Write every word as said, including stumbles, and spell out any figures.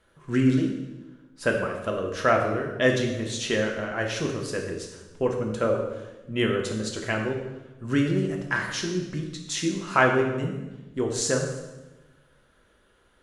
"Really?" said my fellow traveller, edging his chair, I should have said his portmanteau, nearer to Mister Campbell. "Really and actually beat two highwaymen yourself?"